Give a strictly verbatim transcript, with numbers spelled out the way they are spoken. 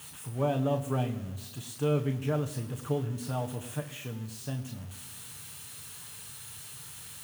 For where love reigns, disturbing jealousy doth call himself affection's sentinel.